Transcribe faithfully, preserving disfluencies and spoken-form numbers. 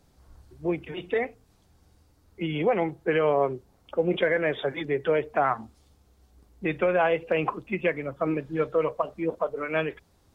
muy triste, y bueno, pero con muchas ganas de salir de toda esta de toda esta injusticia que nos han metido todos los partidos patronales